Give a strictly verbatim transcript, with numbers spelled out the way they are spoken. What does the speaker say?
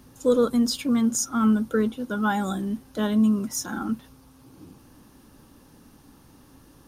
Little instruments on the bridge of the violin, deadening the sound.